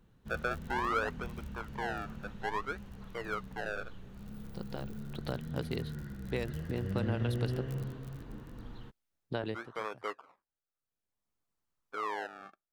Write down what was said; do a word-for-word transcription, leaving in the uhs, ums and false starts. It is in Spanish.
Total, total, así es. Bien, bien, buena respuesta. Dale. Listo, me toca. Um,